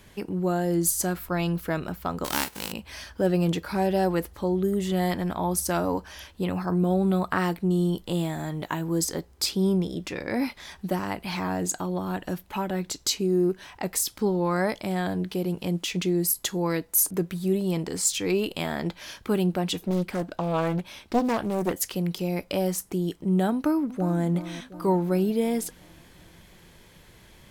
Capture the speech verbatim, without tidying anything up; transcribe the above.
was suffering from a fungal acne, living in Jakarta with pollution and also, you know, hormonal acne. And I was a teenager that has a lot of product to explore and getting introduced towards the beauty industry and putting a bunch of makeup on. Did not know that skincare is the number one greatest